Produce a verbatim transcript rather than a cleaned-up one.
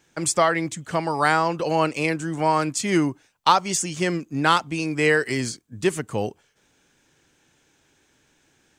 I'm starting to come around on Andrew Vaughn, too. Obviously, him not being there is difficult.